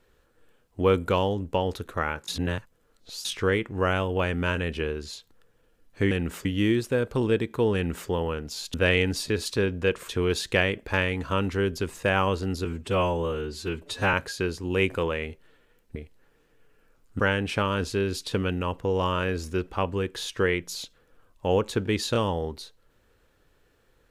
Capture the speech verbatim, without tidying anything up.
were gold boltocrats, street railway managers, who used their political influence. They insisted that to escape paying hundreds of thousands of dollars of taxes legally, franchises to monopolize the public streets or to be sold.